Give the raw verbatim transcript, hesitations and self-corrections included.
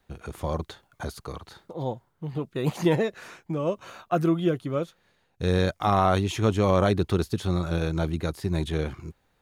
Ford Escort. O, no pięknie. No, a drugi jaki masz? A jeśli chodzi o rajdy turystyczno-nawigacyjne, gdzie